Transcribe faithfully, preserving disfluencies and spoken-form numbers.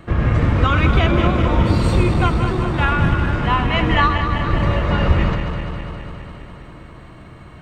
Dans le camion, on sue partout là, là, même là.